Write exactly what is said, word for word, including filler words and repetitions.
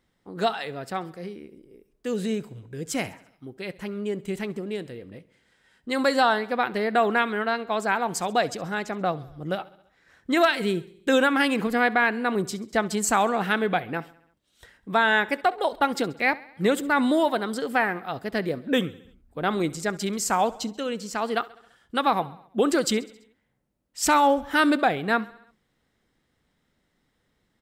gợi vào trong cái tư duy của một đứa trẻ, một cái thanh niên, thiếu thanh thiếu niên thời điểm đấy. Nhưng bây giờ các bạn thấy đầu năm nó đang có giá lòng sáu mươi bảy triệu hai trăm đồng một lượng. Như vậy thì từ năm hai nghìn không trăm hai mươi ba đến năm một nghìn chín trăm chín mươi sáu là hai mươi bảy năm. Và cái tốc độ tăng trưởng kép, nếu chúng ta mua và nắm giữ vàng ở cái thời điểm đỉnh của năm một nghìn chín trăm chín mươi sáu, chín mươi tư đến chín mươi sáu gì đó, nó vào khoảng bốn triệu chín. Sau hai mươi bảy năm